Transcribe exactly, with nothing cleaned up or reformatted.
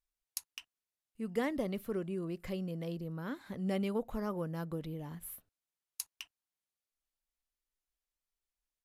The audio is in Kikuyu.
Uganda nĩ bũrũri ũĩkaine na irĩma na nĩ gũkoragwo na gorillas.